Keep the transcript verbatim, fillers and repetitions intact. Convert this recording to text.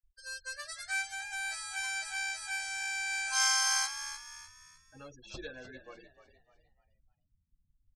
I know it's a shit on everybody.